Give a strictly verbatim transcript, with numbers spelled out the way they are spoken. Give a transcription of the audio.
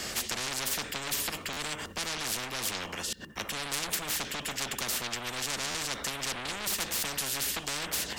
trans afetou a estrutura, paralisando as obras. Atualmente, o Instituto de Educação de Minas Gerais atende a mil e setecentos estudantes